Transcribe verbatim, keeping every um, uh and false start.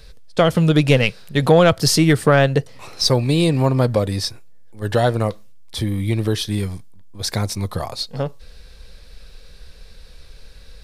Start from the beginning. You're going up to see your friend. So me and one of my buddies, we're driving up to University of Wisconsin La Crosse. Uh-huh.